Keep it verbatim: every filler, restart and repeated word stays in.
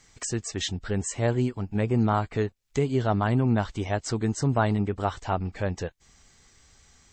Wechsel zwischen Prinz Harry und Meghan Markle, der ihrer Meinung nach die Herzogin zum Weinen gebracht haben könnte.